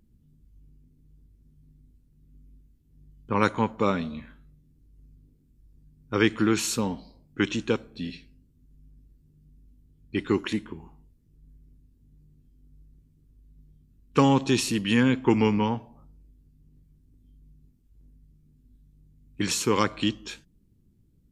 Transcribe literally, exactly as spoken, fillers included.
Dans la campagne, avec le sang, petit à petit, des coquelicots. Tant et si bien qu'au moment, il sera quitte